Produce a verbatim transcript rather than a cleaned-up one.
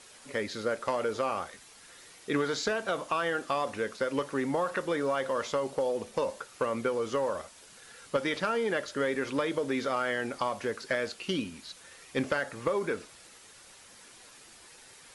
cases that caught his eye. It was a set of iron objects that looked remarkably like our so-called hook from Bilazora. But the Italian excavators labeled these iron objects as keys. In fact, votive